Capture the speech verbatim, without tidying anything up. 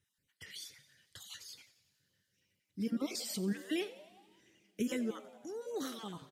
deuxième, troisième. Les mains se sont levées et il y a eu un hurrah.